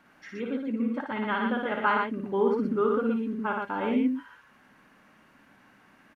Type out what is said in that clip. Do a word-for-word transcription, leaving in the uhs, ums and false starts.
schwierige Miteinander der beiden großen bürgerlichen Parteien.